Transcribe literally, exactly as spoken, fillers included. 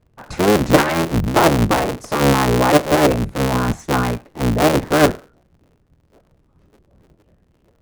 Two giant bug bites on my right leg from last night, and they hurt.